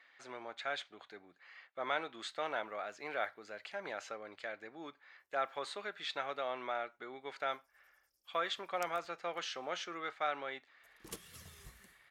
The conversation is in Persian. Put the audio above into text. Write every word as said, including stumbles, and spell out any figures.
عزم ما چشم دوخته بود و من و دوستانم را از این رهگذر کمی عصبانی کرده بود، در پاسخ پیشنهاد آن مرد به او گفتم: خواهش میکنم حضرت آقا شما شروع بفرمایید.